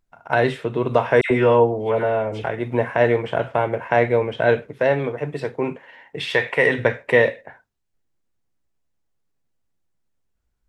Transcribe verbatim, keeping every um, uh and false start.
عايش في دور ضحية، وانا مش عاجبني حالي ومش عارف اعمل حاجة ومش عارف، فاهم؟ ما بحبش اكون الشكاء البكاء.